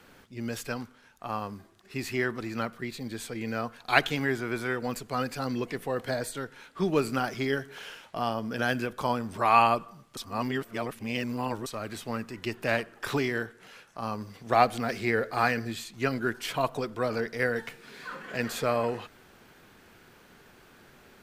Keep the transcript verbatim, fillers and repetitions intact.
You missed him. Um, he's here, but he's not preaching, just so you know. I came here as a visitor once upon a time looking for a pastor who was not here, um, and I ended up calling Rob. I'm here for me, so I just wanted to get that clear. Um, Rob's not here. I am his younger chocolate brother, Eric, and so